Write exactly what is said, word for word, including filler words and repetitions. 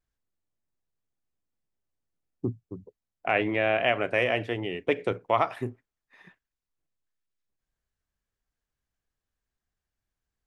Anh ờ, em là thấy anh suy nghĩ tích cực quá.